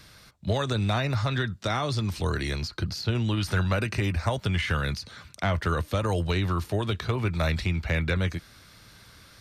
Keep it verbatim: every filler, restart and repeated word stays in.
More than nine hundred thousand Floridians could soon lose their Medicaid health insurance after a federal waiver for the COVID nineteen pandemic